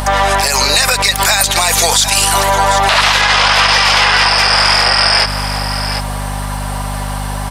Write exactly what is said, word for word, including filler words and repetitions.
They'll never get past my force field.